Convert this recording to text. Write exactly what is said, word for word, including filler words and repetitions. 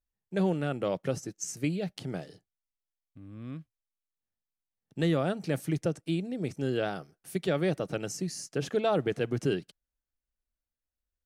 när hon en dag plötsligt svek mig. Mm. När jag äntligen flyttat in i mitt nya hem fick jag veta att hennes syster skulle arbeta i butik.